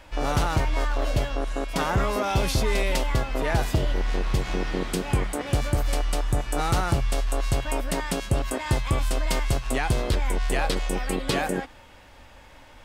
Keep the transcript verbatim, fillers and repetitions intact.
Uh-huh. On the road shit. Yeah. Uh-huh. Yeah. Yeah. Yeah.